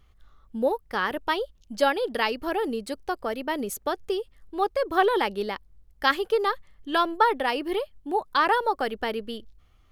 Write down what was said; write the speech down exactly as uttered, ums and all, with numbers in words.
ମୋ କାର୍ ପାଇଁ ଜଣେ ଡ୍ରାଇଭର ନିଯୁକ୍ତ କରିବା ନିଷ୍ପତ୍ତି ମୋତେ ଭଲ ଲାଗିଲା, କାହିଁକି ନା ଲମ୍ବା ଡ୍ରାଇଭ୍‌ରେ ମୁଁ ଆରାମ କରିପାରିବି।